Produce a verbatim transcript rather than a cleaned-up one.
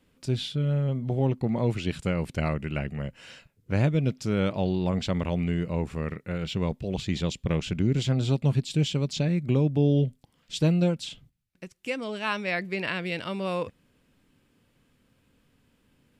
Het is uh, behoorlijk om overzicht over te houden, lijkt me. We hebben het uh, al langzamerhand nu over uh, zowel policies als procedures. En er zat nog iets tussen, wat zei je? Global standards? Het C A M L-raamwerk binnen A B N AMRO